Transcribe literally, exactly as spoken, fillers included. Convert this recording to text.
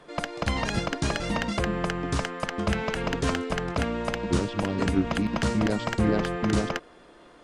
Where's my energy? Yes, yes, yes.